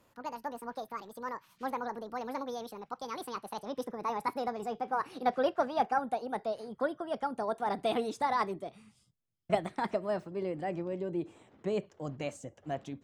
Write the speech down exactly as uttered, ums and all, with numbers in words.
pogledaš, dobio sam okej stvari, mislim ono, možda je mogla bude i bolje, možda mogu je više da me pokenja, ali nisam ja te sreće, vi pišite u komentarima šta ste dobili iz ovih pekova i na koliko vi akaunta imate i koliko vi akaunta otvarate i šta radite. Draga moja familija i dragi moji ljudi, pet od deset, znači